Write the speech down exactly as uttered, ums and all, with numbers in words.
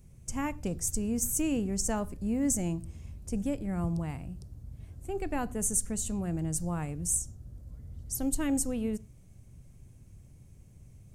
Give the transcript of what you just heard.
tactics do you see yourself using to get your own way? Think about this as Christian women, as wives. Sometimes we use